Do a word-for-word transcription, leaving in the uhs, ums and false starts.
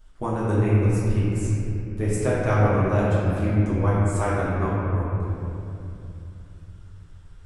one of the nameless peaks. They stepped out on a ledge and viewed the white, silent mountain world.